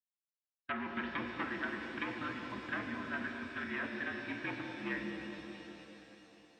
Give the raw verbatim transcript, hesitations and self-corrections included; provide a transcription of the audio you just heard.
Personas legales, todo lo contrario, la responsabilidad será siempre social.